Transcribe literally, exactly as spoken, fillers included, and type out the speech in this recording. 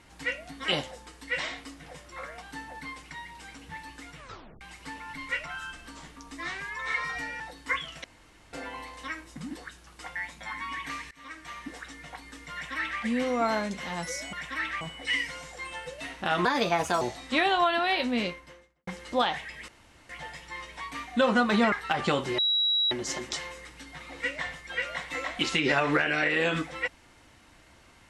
Eh. You are an asshole. I'm not an asshole. You're the one who ate me. Bleh. No, not my yard. I killed the innocent. You see how red I am?